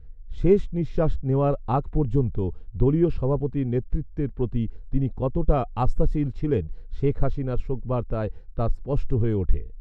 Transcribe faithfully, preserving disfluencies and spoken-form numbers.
শেষ নিঃশ্বাস নেওয়ার আগ পর্যন্ত দলীয় সভাপতির নেতৃত্বের প্রতি তিনি কতটা আস্থাশীল ছিলেন শেখ হাসিনার শোকবার্তায় তা স্পষ্ট হয়ে ওঠে।